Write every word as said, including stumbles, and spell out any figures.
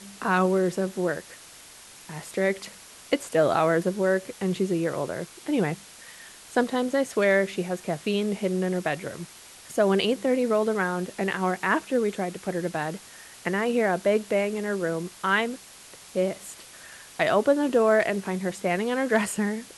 hours of work. Asterisk. It's still hours of work, and she's a year older. Anyway, sometimes I swear she has caffeine hidden in her bedroom. So when eight thirty rolled around, an hour after we tried to put her to bed, and I hear a big bang in her room, I'm pissed. I open the door and find her standing on her dresser,